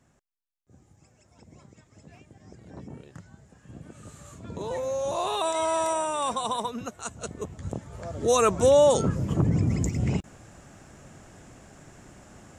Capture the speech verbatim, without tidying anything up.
Oh no! What a ball!